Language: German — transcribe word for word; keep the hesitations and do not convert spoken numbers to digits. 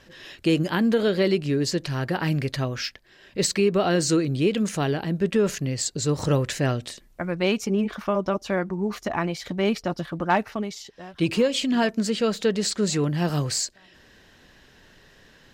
gegen andere religiöse Tage eingetauscht. Es gebe also in jedem Falle ein Bedürfnis, so Grootfeld. Maar we weten in ieder geval dat er behoefte aan is geweest, dat er gebruik van is. Die Kirchen halten sich aus der Diskussion heraus.